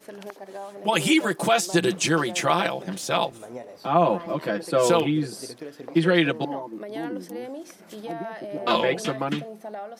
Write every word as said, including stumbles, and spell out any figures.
Well, he requested a jury trial himself. Oh, okay. So, so he's he's ready to blow, uh, make some money.